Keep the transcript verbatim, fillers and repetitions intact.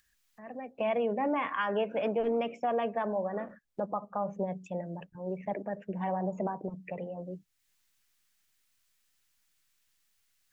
Sir मैं कह रही हूँ ना, मैं आगे से जो नेक्स्ट वाला एग्जाम होगा ना, मैं पक्का उसमें अच्छे नंबर लाऊंगी सर। बस घर वालों से बात मत करिए अभी।